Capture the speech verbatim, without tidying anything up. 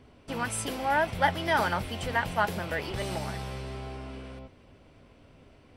you want to see more of, let me know and I'll feature that flock member even more.